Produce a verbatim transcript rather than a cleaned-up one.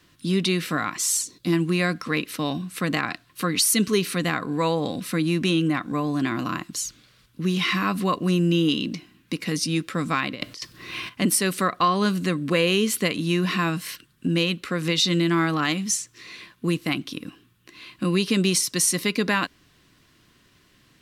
you do for us. And we are grateful for that, for simply for that role, for you being that role in our lives. We have what we need because you provide it. And so for all of the ways that you have made provision in our lives, we thank you. And we can be specific about